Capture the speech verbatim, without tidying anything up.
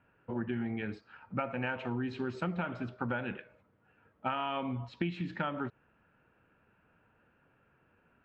what we're doing is about the natural resource. Sometimes it's preventative. Um, species conversation.